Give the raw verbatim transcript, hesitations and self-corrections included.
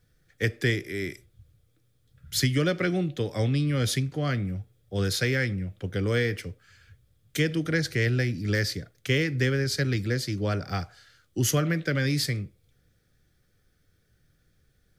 Este, eh, si yo le pregunto a un niño de cinco años o de seis años, porque lo he hecho, ¿qué tú crees que es la iglesia? ¿Qué debe de ser la iglesia igual a? Usualmente me dicen